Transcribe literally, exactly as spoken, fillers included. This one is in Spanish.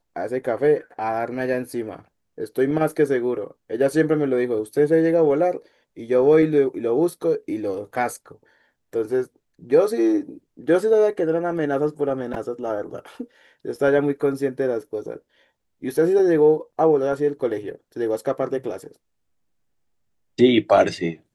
a ese café a darme allá encima. Estoy más que seguro. Ella siempre me lo dijo, usted se llega a volar y yo voy y lo, y lo busco y lo casco. Entonces, yo sí, yo sí sabía que no eran amenazas por amenazas, la verdad. Yo estaba ya muy consciente de las cosas. Y usted sí se llegó a volar así del colegio, se llegó a escapar de clases. Sí, parce.